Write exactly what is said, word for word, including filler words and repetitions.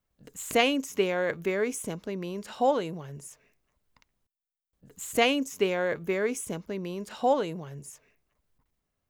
Saints there very simply means holy ones. Saints there very simply means holy ones.